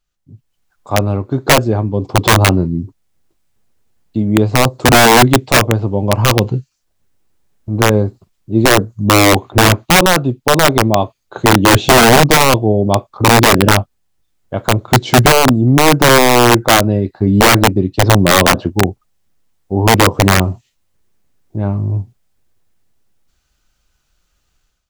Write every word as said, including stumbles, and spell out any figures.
관할을 끝까지 한번 도전하는 이 위해서 둘이 의기투합해서 뭔가를 하거든. 근데 이게 뭐 그냥 뻔하디 뻔하게 막 그게 열심히 행동하고 막 그런 게 아니라 약간 그 주변 인물들 간의 그 이야기들이 계속 나와가지고 오히려 그냥 그냥